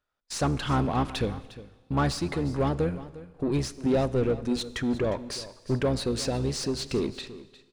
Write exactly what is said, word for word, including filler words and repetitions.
Some time after, my second brother, who is the other of these two dogs, would also sell his estate.